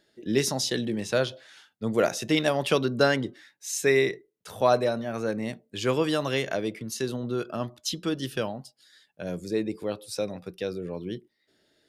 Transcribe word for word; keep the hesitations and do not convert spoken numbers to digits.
l'essentiel du message. Donc voilà, c'était une aventure de dingue ces trois dernières années. Je reviendrai avec une saison deux un petit peu différente. Euh, vous allez découvrir tout ça dans le podcast d'aujourd'hui.